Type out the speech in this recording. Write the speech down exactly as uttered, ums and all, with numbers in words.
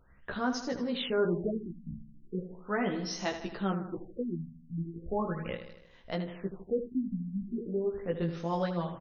constantly showed identity. Its friends had become defeated in reporting it, and suspicion that work had been falling off.